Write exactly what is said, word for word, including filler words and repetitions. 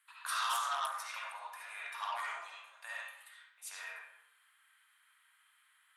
가사라든지 이런 거 되게 다 외우고 있는데 이제